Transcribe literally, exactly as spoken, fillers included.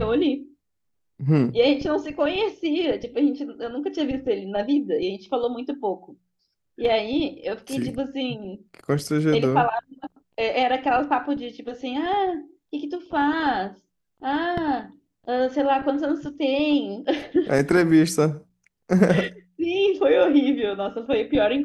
ali. Hum. E a gente não se conhecia, tipo, a gente, eu nunca tinha visto ele na vida, e a gente falou muito pouco. E aí eu fiquei Sim. tipo assim, Que ele constrangedor. falava, é, era aquelas papo de tipo assim, ah, o que que tu faz? Ah, ah, sei lá, quantos anos tu tem? A entrevista. Sim, foi horrível, nossa, foi o pior